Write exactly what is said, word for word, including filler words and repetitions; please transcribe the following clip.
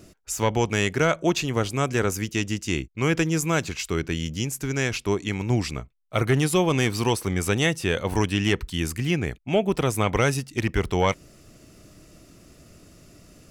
Свободная игра очень важна для развития детей, но это не значит, что это единственное, что им нужно. Организованные взрослыми занятия, вроде лепки из глины, могут разнообразить репертуар